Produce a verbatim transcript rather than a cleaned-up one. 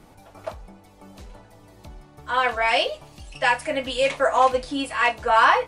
Alright, that's going to be it for all the keys I've got.